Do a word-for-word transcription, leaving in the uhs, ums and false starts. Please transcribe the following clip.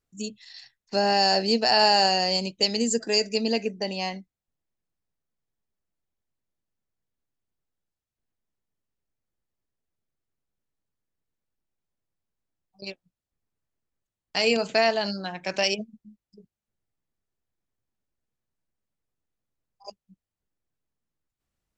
دي. فبيبقى يعني بتعملي ذكريات جميلة جدا يعني. ايوه، أيوة فعلا كانت ايام.